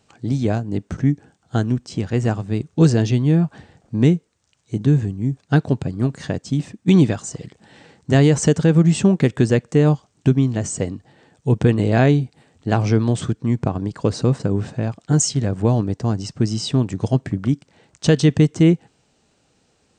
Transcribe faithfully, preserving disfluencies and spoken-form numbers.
L'I A n'est plus un outil réservé aux ingénieurs, mais est devenu un compagnon créatif universel. Derrière cette révolution, quelques acteurs dominent la scène. OpenAI, largement soutenu par Microsoft, a offert ainsi la voie en mettant à disposition du grand public ChatGPT,